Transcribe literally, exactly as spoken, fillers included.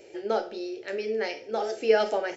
not be I mean like not fear for my